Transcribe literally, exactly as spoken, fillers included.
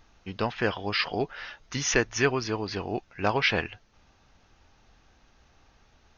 Rue d'Enfer Rochereau, dix-sept, zéro zéro zéro La Rochelle